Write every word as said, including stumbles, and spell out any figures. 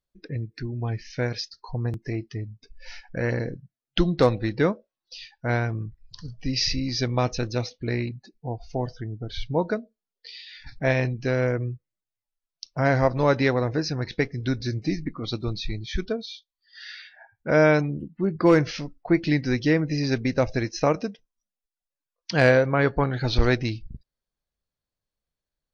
and do my first commentated uh, Doomtown video. Um, this is a match I just played of fourth ring versus Morgan, and um, I have no idea what I'm facing. I'm expecting dudes and teeth because I don't see any shooters. And we're going f quickly into the game. This is a bit after it started. Uh, my opponent has already